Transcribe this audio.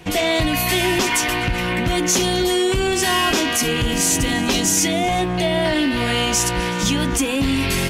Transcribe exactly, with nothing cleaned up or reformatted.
benefit, but you lose all the taste, and you sit there and waste your day.